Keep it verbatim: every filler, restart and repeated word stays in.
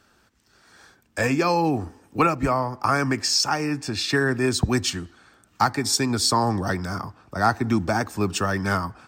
Hey, yo, what up, y'all? I am excited to share this with you. I could sing a song right now. Like, I could do backflips right now.